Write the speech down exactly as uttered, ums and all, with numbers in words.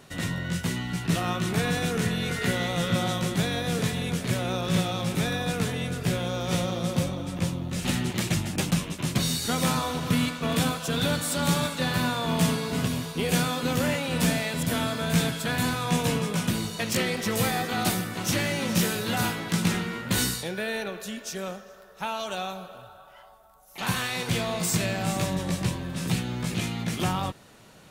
Teach you how to find yourself. Love.